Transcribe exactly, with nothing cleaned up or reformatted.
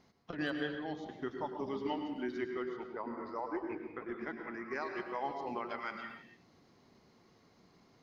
Première réponse, c'est que fort heureusement, toutes les écoles sont fermées aujourd'hui, donc vous savez bien qu'on les garde, les parents sont dans la manif.